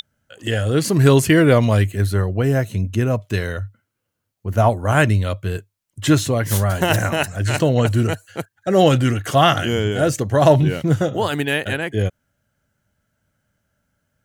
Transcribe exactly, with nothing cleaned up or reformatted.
Yeah, there's some hills here that I'm like, is there a way I can get up there without riding up it, just so I can ride down? I just don't want to do the. I don't want to do the climb. Yeah, yeah. That's the problem. Yeah. Well, I mean, and I. Yeah.